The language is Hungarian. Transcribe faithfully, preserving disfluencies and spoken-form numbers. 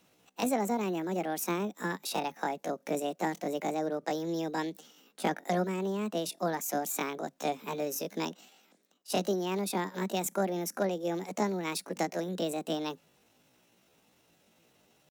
Ezzel az aránnyal Magyarország a sereghajtók közé tartozik az Európai Unióban, csak Romániát és Olaszországot előzzük meg. Settényi János, a Matthias Corvinus Kollégium Tanuláskutató Intézetének